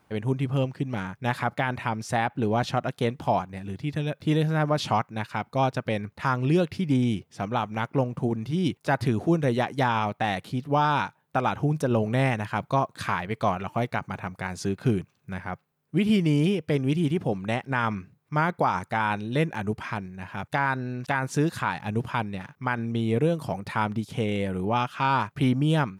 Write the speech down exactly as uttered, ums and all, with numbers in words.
เป็นหุ้นที่เพิ่มขึ้นมานะครับการทำ แซป หรือว่า Short Against Port เนี่ยหรือที่ที่เรียกสั้นๆว่า Short นะครับก็จะเป็นทางเลือกที่ดีสำหรับนักลงทุนที่จะถือหุ้นระยะยาวแต่คิดว่าตลาดหุ้นจะลงแน่นะครับก็ขายไปก่อนแล้วค่อยกลับมาทำการซื้อคืนนะครับวิธีนี้เป็นวิธีที่ผมแนะนำมากกว่าการเล่นอนุพันธ์นะครับการการซื้อขายอนุพันธ์เนี่ยมันมีเรื่องของ time decay หรือว่าค่าพรีเมียม